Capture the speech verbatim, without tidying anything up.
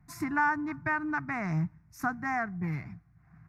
sila ni Bernabe sa Derbe.